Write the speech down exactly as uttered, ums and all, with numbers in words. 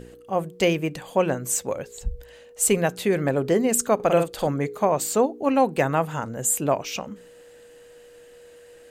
av David Hollandsworth. Signaturmelodin är skapad av Tommy Kaso och loggan av Hannes Larsson.